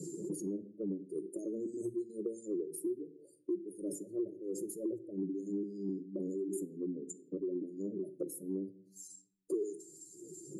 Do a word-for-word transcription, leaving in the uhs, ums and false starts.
las personas como que cargan más dinero en el bolsillo y pues gracias a las redes sociales también van evolucionando mucho, por lo menos las personas que